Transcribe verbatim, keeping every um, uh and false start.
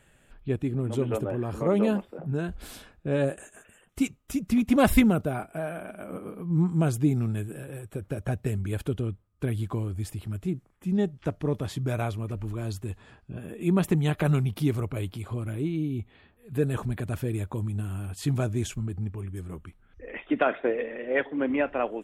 γιατί γνωριζόμαστε πολλά ναι, χρόνια. Ναι. Ε, τι, τι, τι, τι μαθήματα ε, μας δίνουν ε, τα, τα, τα τέμπη, αυτό το τραγικό δυστύχημα? Τι, τι είναι τα πρώτα συμπεράσματα που βγάζετε? Ε, είμαστε μια κανονική ευρωπαϊκή χώρα ή δεν έχουμε καταφέρει ακόμη να συμβαδίσουμε με την υπόλοιπη Ευρώπη? Ε, κοιτάξτε, έχουμε μια τραγωδία